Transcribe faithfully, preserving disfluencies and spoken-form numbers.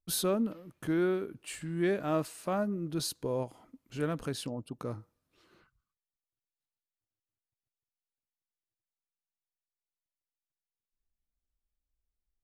sonne que tu es un fan de sport. J'ai l'impression en tout cas.